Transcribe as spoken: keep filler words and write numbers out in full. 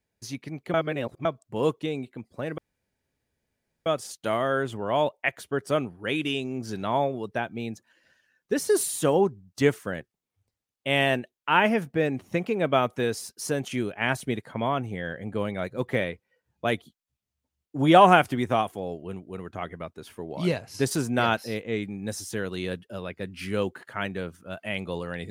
You can come in about booking, you complain about, about stars. We're all experts on ratings and all what that means. This is so different. And I have been thinking about this since you asked me to come on here and going like, okay, like we all have to be thoughtful when, when we're talking about this for one. Yes. This is not yes. a, a necessarily a, a like a joke kind of uh, angle or anything.